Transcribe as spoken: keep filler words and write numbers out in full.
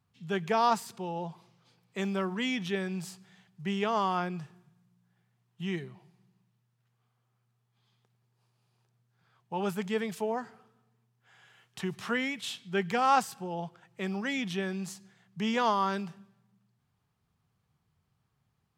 the gospel in the regions beyond you. What was the giving for? To preach the gospel in regions beyond